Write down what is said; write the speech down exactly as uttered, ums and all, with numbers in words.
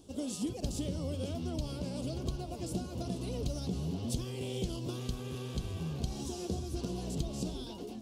Because you gotta share with everyone else. You're the motherfucking star, but it is right. Tiny on my